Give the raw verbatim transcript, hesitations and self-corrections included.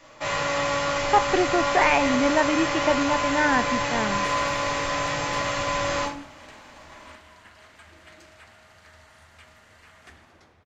Ha preso sei nella verifica di matematica.